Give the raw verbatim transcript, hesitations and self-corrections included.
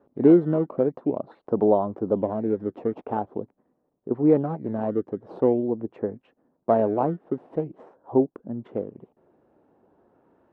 It is no credit to us to belong to the body of the Church Catholic if we are not united to the soul of the Church by a life of faith, hope, and charity.